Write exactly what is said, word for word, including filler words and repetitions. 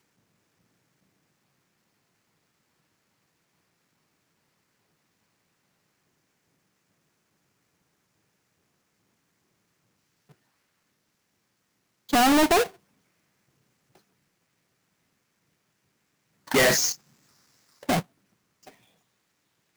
Assalamualaikum. Yes. Okay.